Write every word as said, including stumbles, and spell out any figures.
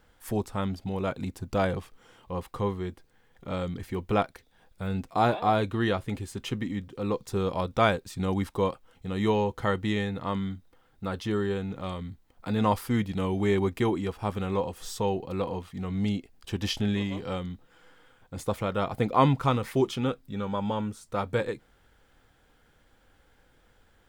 four times more likely to die of of COVID um, if you're black. And I, I agree. I think it's attributed a lot to our diets. You know, we've got, you know, you're Caribbean, I'm Nigerian, um, and in our food, you know, we're we're guilty of having a lot of salt, a lot of, you know, meat traditionally, uh-huh. um, and stuff like that. I think I'm kind of fortunate. You know, my mum's diabetic.